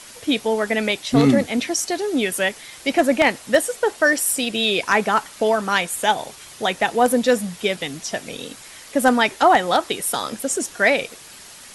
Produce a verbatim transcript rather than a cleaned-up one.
people were going to make children mm. interested in music, because again, this is the first C D I got for myself. Like, that wasn't just given to me, because I'm like, oh, I love these songs, this is great.